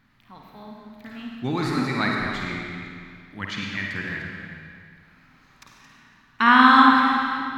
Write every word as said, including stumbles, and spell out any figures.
helpful for me. What was Lindsay like when she when she entered in? Um,